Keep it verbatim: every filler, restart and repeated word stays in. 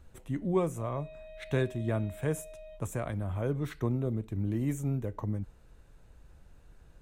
auf die Uhr sah, stellte Jan fest, dass er eine halbe Stunde mit dem Lesen der Kommentare